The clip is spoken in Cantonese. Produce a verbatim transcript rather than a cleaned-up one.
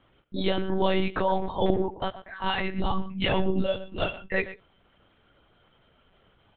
因為剛好不太能有力量的